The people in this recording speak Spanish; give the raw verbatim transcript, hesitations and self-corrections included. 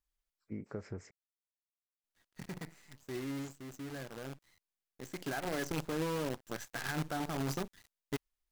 y cosas así. Sí, sí, sí, la verdad. Es que claro, es un juego pues tan, tan famoso